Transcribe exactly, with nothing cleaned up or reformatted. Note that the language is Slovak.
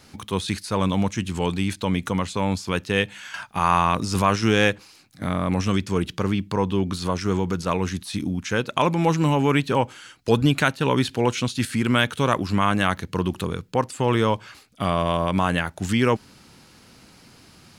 kto si chce len omočiť vody v tom e-commerceovom svete a zvažuje možno vytvoriť prvý produkt, zvažuje vôbec založiť si účet, alebo môžeme hovoriť o podnikateľovi spoločnosti, firme, ktorá už má nejaké produktové portfólio, má nejakú výrobu.